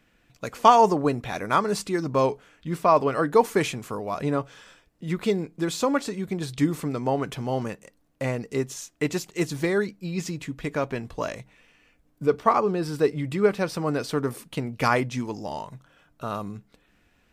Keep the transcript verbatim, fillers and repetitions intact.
Like, follow the wind pattern. I'm going to steer the boat. You follow the wind, or go fishing for a while. You know, you can, there's so much that you can just do from the moment to moment. And it's, it just, it's very easy to pick up and play. The problem is, is that you do have to have someone that sort of can guide you along. Um,